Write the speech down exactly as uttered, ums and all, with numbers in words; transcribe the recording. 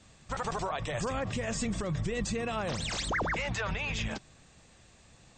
Broadcasting. Broadcasting from Benten Island, Indonesia.